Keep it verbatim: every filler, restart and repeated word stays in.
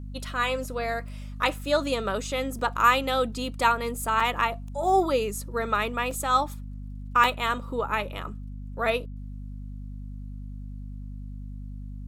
times where I feel the emotions, but I know deep down inside, I always remind myself, I am who I am, right?